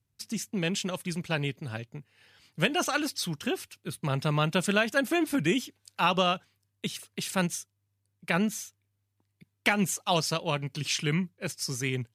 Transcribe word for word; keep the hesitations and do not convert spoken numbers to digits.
lustigsten Menschen auf diesem Planeten halten. Wenn das alles zutrifft, ist Manta Manta vielleicht ein Film für dich, aber ich, ich fand's ganz, ganz außerordentlich schlimm, es zu sehen.